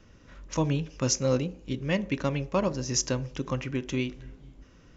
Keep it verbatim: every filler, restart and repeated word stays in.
For me, personally, it meant becoming part of the system to contribute to it.